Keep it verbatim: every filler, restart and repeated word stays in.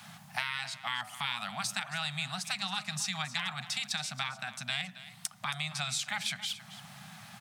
as our Father. What's that really mean? Let's take a look and see what God would teach us about that today by means of the Scriptures.